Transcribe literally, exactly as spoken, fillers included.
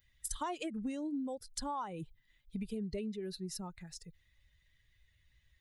Tie it will not tie. He became dangerously sarcastic.